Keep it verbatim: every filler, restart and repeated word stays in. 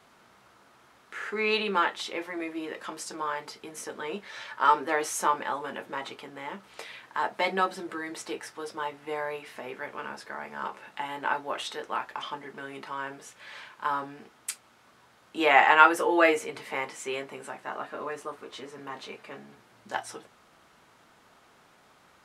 pretty much every movie that comes to mind instantly. Um, there is some element of magic in there. Uh, Bedknobs and Broomsticks was my very favourite when I was growing up, and I watched it like a hundred million times. Um, yeah, and I was always into fantasy and things like that. Like I always loved witches and magic and that sort of